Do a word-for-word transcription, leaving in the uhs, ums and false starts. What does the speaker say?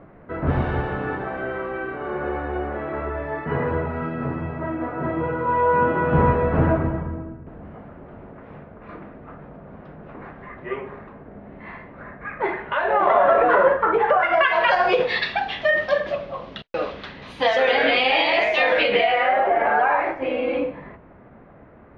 Sir Rene, Sir Fidel, Darcy.